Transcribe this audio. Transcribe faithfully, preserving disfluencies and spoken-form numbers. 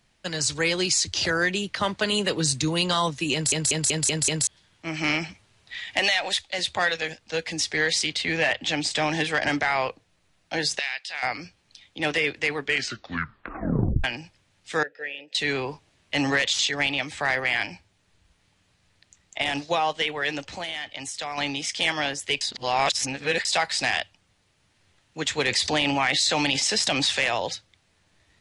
an Israeli security company that was doing all of the incidents. Ins- ins- ins- ins- mm-hmm. And that was as part of the, the conspiracy, too, that Jim Stone has written about, is that, um, you know, they, they were basically for agreeing to enrich uranium for Iran. And while they were in the plant installing these cameras, they lost Stuxnet, which would explain why so many systems failed.